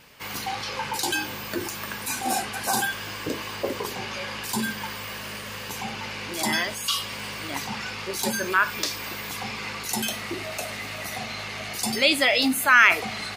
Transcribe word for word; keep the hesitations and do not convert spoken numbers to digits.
Yes. Yeah. This is the marking. Laser inside.